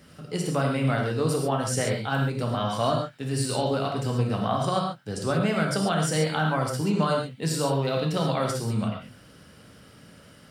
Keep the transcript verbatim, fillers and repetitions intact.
Istabai Meimar, there are those that want to say Ad Migdal Malcha, that this is all the way up until Migdal Malcha. Istabai Meimar, some want to say Ad Maras Talimai, this is all the way up until Maras Talimai.